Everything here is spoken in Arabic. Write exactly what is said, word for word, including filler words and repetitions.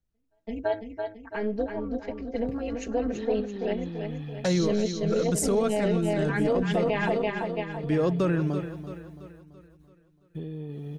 تقريبا عندهم فكرة ان هم يمشوا جنب الخيط. ايوه مش ب- بس مش هو كان عندهم بيقدر شجاعة. بيقدر المج... مم.